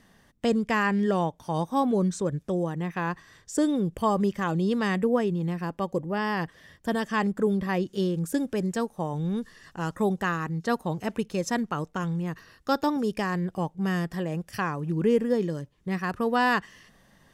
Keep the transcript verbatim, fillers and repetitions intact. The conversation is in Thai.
เป็นการหลอกขอข้อมูลส่วนตัวนะคะซึ่งพอมีข่าวนี้มาด้วยนี่นะคะปรากฏว่าธนาคารกรุงไทยเองซึ่งเป็นเจ้าของเอ่อโครงการเจ้าของแอปพลิเคชันเป๋าตังเนี่ยก็ต้องมีการออกมาแถลงข่าวอยู่เรื่อยๆเลยนะคะเพราะว่า